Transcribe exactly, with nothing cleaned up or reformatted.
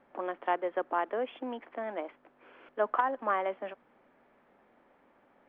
Pun în strat de zăpadă și mixtă în rest. Local, mai ales în